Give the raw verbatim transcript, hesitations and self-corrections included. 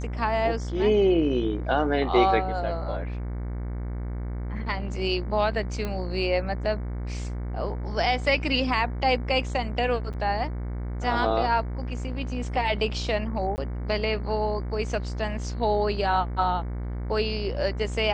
सिखाया है उसमें। ओके, हाँ मैंने देख रखी है और शाकाश। हाँ जी, बहुत अच्छी मूवी है। मतलब अ, ऐसा एक रिहैब टाइप का एक सेंटर होता है हाँ जहाँ पे हाँ। आपको किसी भी चीज का एडिक्शन हो, भले वो कोई सब्सटेंस हो या कोई अ, जैसे